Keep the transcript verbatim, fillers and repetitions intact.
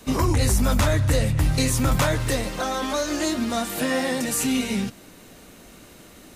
It's my birthday, it's my birthday, I'ma live my fantasy.